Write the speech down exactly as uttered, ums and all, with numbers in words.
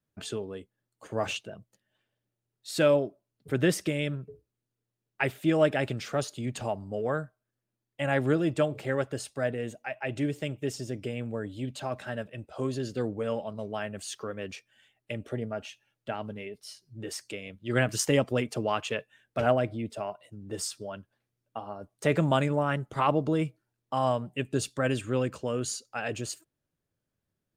absolutely crushed them. So for this game, I feel like I can trust Utah more. And I really don't care what the spread is. I, I do think this is a game where Utah kind of imposes their will on the line of scrimmage and pretty much dominates this game. You're going to have to stay up late to watch it, but I like Utah in this one. Uh, take a money line, probably. Um, if the spread is really close, I just